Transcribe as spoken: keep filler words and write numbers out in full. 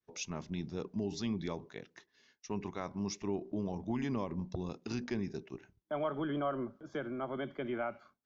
na Avenida Mouzinho de Albuquerque. João Trocado mostrou um orgulho enorme pela recandidatura. É um orgulho enorme ser novamente candidato